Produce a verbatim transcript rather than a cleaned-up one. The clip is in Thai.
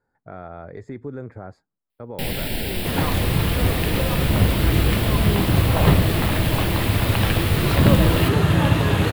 เอ่อเอซี่พูดเรื่อง trust เขาบอกว่าแบบ